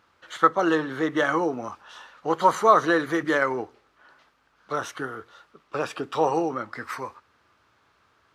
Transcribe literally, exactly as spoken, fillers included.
Je ne peux pas l'élever bien haut, moi. Autrefois, je l'ai élevé bien haut. Presque, presque trop haut, même, quelquefois.